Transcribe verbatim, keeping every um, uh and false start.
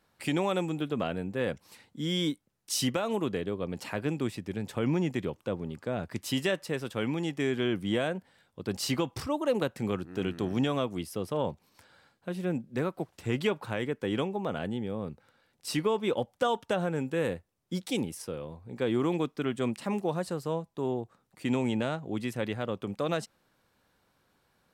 귀농하는 분들도 많은데 이 지방으로 내려가면 작은 도시들은 젊은이들이 없다 보니까 그 지자체에서 젊은이들을 위한 어떤 직업 프로그램 같은 것들을 음. 또 운영하고 있어서 사실은 내가 꼭 대기업 가야겠다 이런 것만 아니면 직업이 없다 없다 하는데 있긴 있어요. 그러니까 이런 것들을 좀 참고하셔서 또 귀농이나 오지살이 하러 좀 떠나시